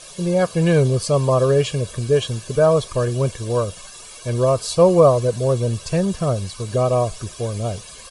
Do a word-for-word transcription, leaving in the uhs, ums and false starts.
In the afternoon, with some moderation of conditions, the ballast party went to work, and wrought so well that more than ten tons were got off before night.